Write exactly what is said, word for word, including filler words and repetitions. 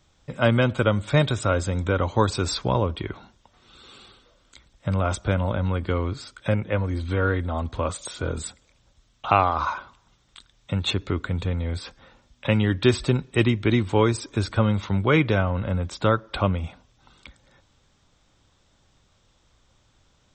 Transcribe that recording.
I meant that I'm fantasizing that a horse has swallowed you. And last panel, Emily goes, and Emily's very nonplussed, says, ah. And Chippu continues, and your distant itty-bitty voice is coming from way down in its dark tummy.